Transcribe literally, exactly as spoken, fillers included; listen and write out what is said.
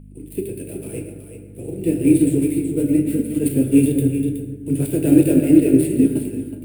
Und zitterte dabei, warum der Riese so viel über Glitzer präferierte und was er damit am Ende empfiehlt.